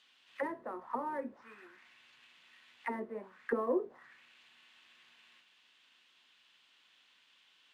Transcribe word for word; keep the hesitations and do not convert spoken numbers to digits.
That's a hard G. As in goat.